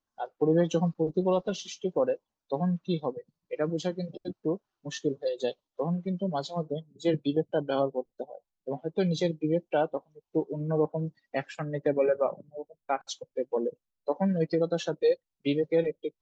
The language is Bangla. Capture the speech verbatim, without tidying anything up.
আর পরিবেশ যখন প্রতিকূলতা সৃষ্টি করে তখন কি হবে এটা বোঝা কিন্তু একটু মুশকিল হয়ে যায়। তখন কিন্তু মাঝে মধ্যে নিজের বিবেকটা ব্যবহার করতে হয়, এবং হয়তো নিজের বিবেকটা তখন একটু অন্যরকম অ্যাকশন নিতে বলে বা অন্যরকম কাজ করতে বলে। তখন নৈতিকতার সাথে বিবেকের একটি